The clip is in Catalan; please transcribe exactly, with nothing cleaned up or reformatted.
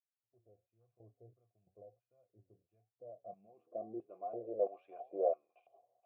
La situació fou sempre complexa i subjecta a molts canvis de mans i negociacions.